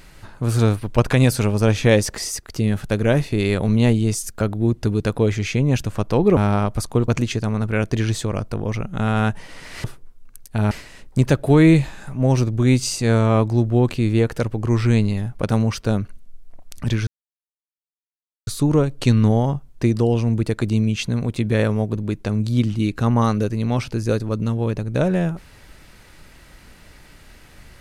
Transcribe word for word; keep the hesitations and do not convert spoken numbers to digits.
Под конец уже возвращаясь к, к теме фотографии, у меня есть как будто бы такое ощущение, что фотограф, а, поскольку в отличие, там, например, от режиссера от того же, а, а, не такой может быть а, глубокий вектор погружения, потому что режиссура, кино, ты должен быть академичным, у тебя могут быть там гильдии, команда, ты не можешь это сделать в одного и так далее.